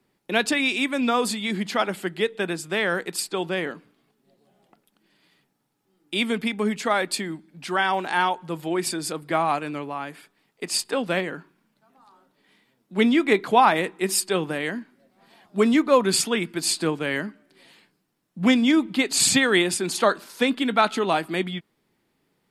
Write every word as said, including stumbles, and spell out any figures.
And I tell you, even those of you who try to forget that it's there, it's still there. Even people who try to drown out the voices of God in their life, it's still there. When you get quiet, it's still there. When you go to sleep, it's still there. When you get serious and start thinking about your life, maybe you